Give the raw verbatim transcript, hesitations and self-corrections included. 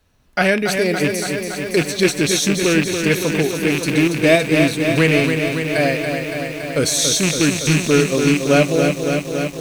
I understand, I understand it's, it's, it's just a super difficult thing to do. That is winning at a super duper elite level.